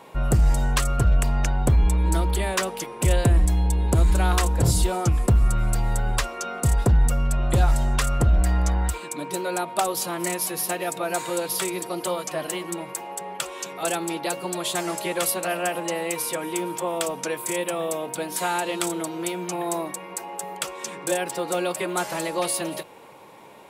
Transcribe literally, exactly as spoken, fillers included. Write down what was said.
No quiero que quede en otra ocasión. Yeah. Metiendo la pausa necesaria para poder seguir con todo este ritmo. Ahora mira como ya no quiero cerrar de ese Olimpo. Prefiero pensar en uno mismo, ver todo lo que mata el egocentrismo.